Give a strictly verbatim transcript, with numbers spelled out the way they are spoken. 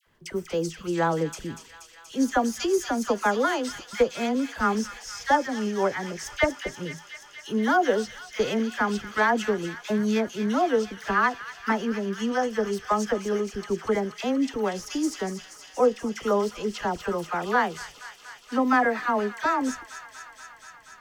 to face reality. In some seasons of our lives, the end comes suddenly or unexpectedly. In others, the end comes gradually, and yet in others, God might even give us the responsibility to put an end to our season or to close a chapter of our lives. No matter how it comes,